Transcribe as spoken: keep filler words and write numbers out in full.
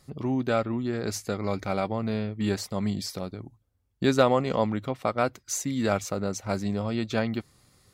رو در روی استقلال طلبان ویتنامی ایستاده بود. یه زمانی آمریکا فقط سی درصد از هزینه‌های جنگ